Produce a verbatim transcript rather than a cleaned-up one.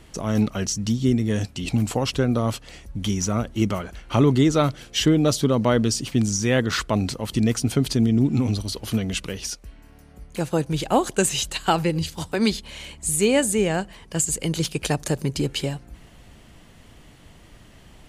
ein als diejenige, die ich nun vorstellen darf, Gesa Eberl. Hallo Gesa, schön, dass du dabei bist. Ich bin sehr gespannt auf die nächsten fünfzehn Minuten unseres offenen Gesprächs. Ja, freut mich auch, dass ich da bin. Ich freue mich sehr, sehr, dass es endlich geklappt hat mit dir, Pierre.